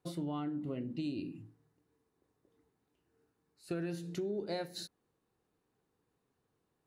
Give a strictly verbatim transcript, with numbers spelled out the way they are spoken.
one twenty. So it is two f